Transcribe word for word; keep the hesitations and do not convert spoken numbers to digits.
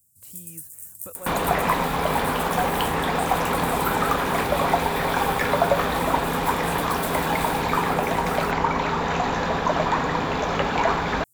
tease, but like